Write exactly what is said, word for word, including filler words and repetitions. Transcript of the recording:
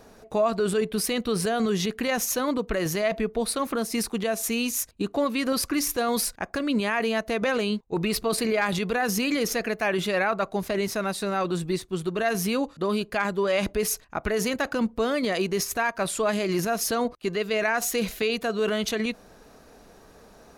recorda os oitocentos anos de criação do presépio por São Francisco de Assis e convida os cristãos a caminharem até Belém. O bispo auxiliar de Brasília e secretário-geral da Conferência Nacional dos Bispos do Brasil, Dom Ricardo Herpes, apresenta a campanha e destaca a sua realização, que deverá ser feita durante a liturgia.